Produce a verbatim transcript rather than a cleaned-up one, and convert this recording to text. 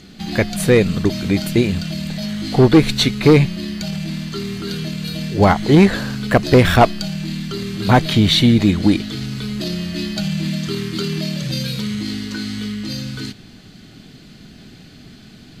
katzen rukritzi kubik chike waih kapehap makishiriwi